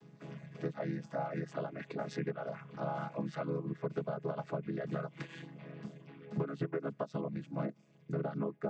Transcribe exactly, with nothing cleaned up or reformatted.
Pues ahí está, ahí está la mezcla, así que nada, uh, un saludo muy fuerte para toda la familia, claro. Bueno, siempre nos pasa lo mismo, ¿eh? De verdad, no